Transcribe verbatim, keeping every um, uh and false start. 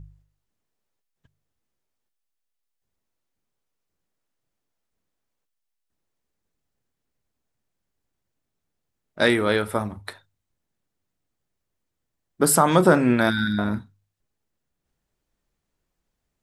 ايوه ايوه فاهمك. بس عامة، آه،